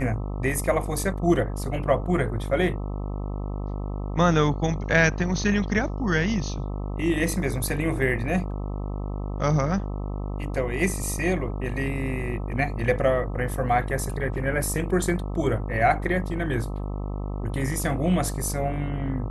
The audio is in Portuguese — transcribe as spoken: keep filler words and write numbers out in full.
desde que ela fosse a pura. Você comprou a pura que eu te falei? Mano, eu comprei. É, tem um selinho Criapur, é isso? E esse mesmo, um selinho verde, né? Aham. Então, esse selo, ele, né, ele é para informar que essa creatina ela é cem por cento pura. É a creatina mesmo. Porque existem algumas que são